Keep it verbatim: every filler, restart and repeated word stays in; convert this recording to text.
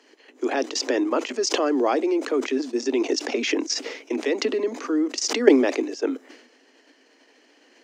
who had to spend much of his time riding in coaches visiting his patients, invented an improved steering mechanism